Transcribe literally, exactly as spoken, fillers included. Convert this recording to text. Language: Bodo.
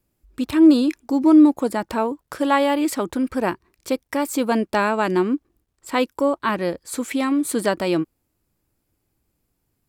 बिथांनि गुबुन मुंख'जाथाव खोलायारि सावथुनफोरा चेक्का चिवन्ता वानम, साइक' आरो सूफियाम सुजातायम।